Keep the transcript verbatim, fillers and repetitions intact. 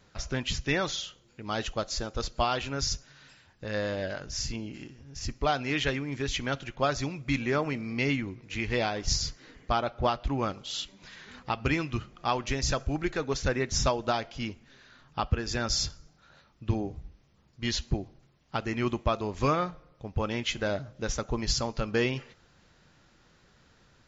bastante extenso, de mais de quatrocentas páginas. É, se, se planeja aí um investimento de quase um bilhão e meio de reais para quatro anos. Abrindo a audiência pública, gostaria de saudar aqui a presença do bispo Adenildo Padovan, componente da, dessa comissão também.